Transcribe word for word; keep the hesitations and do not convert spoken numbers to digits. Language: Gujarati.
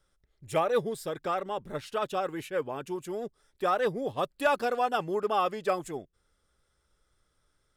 જ્યારે હું સરકારમાં ભ્રષ્ટાચાર વિશે વાંચું છું, ત્યારે હું હત્યા કરવાના મૂડમાં આવી જાઉં છું.